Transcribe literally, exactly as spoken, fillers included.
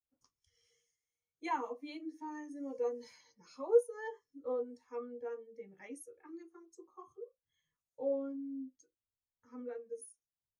Ja, auf jeden Fall sind wir dann nach Hause und haben dann den Reis angefangen zu kochen und haben dann das